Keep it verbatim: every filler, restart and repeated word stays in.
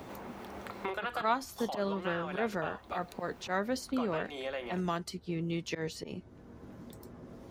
across the Delaware River are Port Jarvis, New York, and Montague, New Jersey.